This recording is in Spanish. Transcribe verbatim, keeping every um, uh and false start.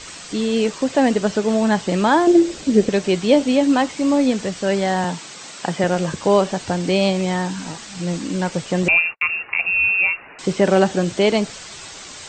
Y justamente pasó como una semana, yo creo que diez días máximo y empezó ya a cerrar las cosas, pandemia, una cuestión de... Se cerró la frontera,